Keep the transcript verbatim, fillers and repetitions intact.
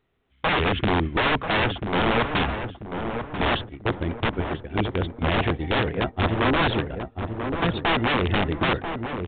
Players move well across the field. Most people think that his guns doesn't measure the area until the laser gun. That's not really how they work.